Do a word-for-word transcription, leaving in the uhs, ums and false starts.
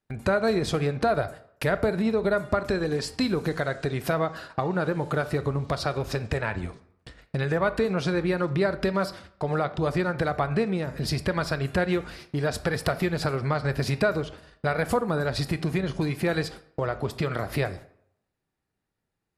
y desorientada, que ha perdido gran parte del estilo que caracterizaba a una democracia con un pasado centenario. En el debate no se debían obviar temas como la actuación ante la pandemia, el sistema sanitario y las prestaciones a los más necesitados, la reforma de las instituciones judiciales o la cuestión racial.